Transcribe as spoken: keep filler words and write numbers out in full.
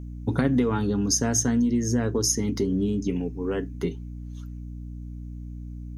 Mukadde wange musaasaanyirizaako ssente nnyingi mu bulwadde.